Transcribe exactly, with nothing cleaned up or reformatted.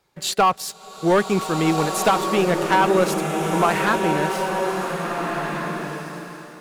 It stops working for me, when it stops being a catalyst for my happiness,